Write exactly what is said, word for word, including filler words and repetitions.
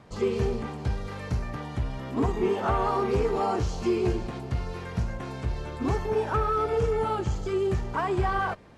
Mów mi o miłości, mów mi o miłości, a ja